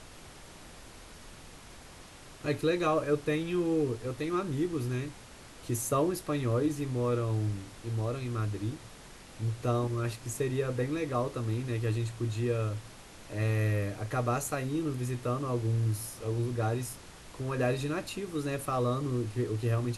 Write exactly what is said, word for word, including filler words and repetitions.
Ai, que legal. Eu tenho, eu tenho amigos, né, que são espanhóis e moram e moram em Madrid. Então, acho que seria bem legal também, né, que a gente podia é, acabar saindo, visitando alguns, alguns lugares com olhares de nativos, né, falando o que, o que realmente